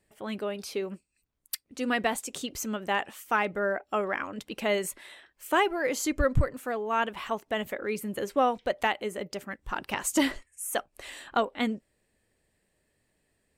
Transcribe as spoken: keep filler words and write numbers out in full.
Definitely going to do my best to keep some of that fiber around, because fiber is super important for a lot of health benefit reasons as well, but that is a different podcast. So, oh, and